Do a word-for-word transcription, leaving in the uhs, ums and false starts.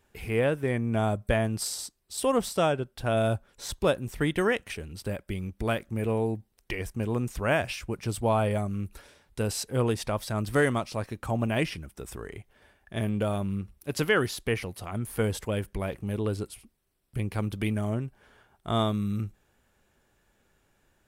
here, then uh, bands sort of started to split in three directions, that being black metal, death metal, and thrash, which is why um, this early stuff sounds very much like a combination of the three. And um, it's a very special time, first wave black metal as it's been come to be known. Um,